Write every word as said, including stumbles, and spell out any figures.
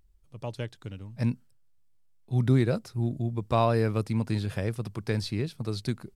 bepaald werk te kunnen doen. En hoe doe je dat? Hoe, hoe bepaal je wat iemand in zich heeft, wat de potentie is? Want dat is natuurlijk